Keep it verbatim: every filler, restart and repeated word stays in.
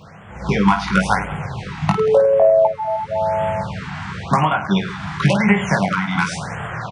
お待ちください。まもなく下り列車が参ります。